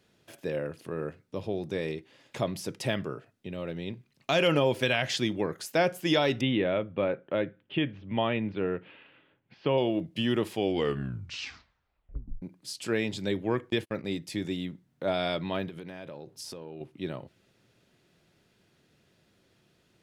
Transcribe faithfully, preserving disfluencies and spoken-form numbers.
there for the whole day come September. You know what I mean? I don't know if it actually works. That's the idea, but uh, kids' minds are so beautiful and strange, and they work differently to the uh, mind of an adult. So, you know.